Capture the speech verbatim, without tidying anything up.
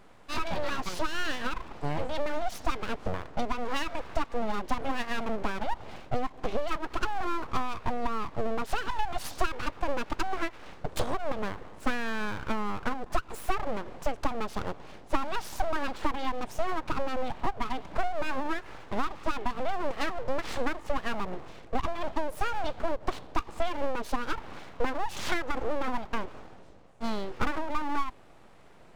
أنا الشاعر اللي ماهوش تبعتنا، إذا هذه التقنية جابوها عالم داري، هي وكأنه المشاعر اللي مش تبعتنا كأنها تهمنا أو تأثرنا تلك المشاعر، فنسمع الحرية النفسية وكأنني أبعد كل ما هو غير تابع لي ونعود محور في عالمي، لأن الإنسان يكون تحت تأثير المشاعر ماهوش حاضر هنا والآن. رغم لو